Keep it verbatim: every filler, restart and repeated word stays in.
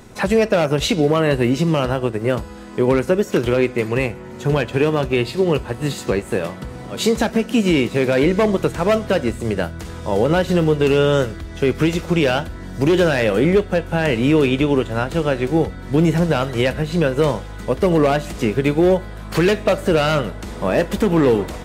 차종에 따라서 십오만 원에서 이십만 원 하거든요. 이거를 서비스로 들어가기 때문에 정말 저렴하게 시공을 받으실 수가 있어요. 어, 신차 패키지 저희가 일 번부터 사 번까지 있습니다. 어, 원하시는 분들은 저희 브리지코리아 무료 전화예요. 일육팔팔 이오이육으로 전화하셔가지고 문의 상담 예약하시면서 어떤 걸로 하실지, 그리고 블랙박스랑 어, 애프터블로우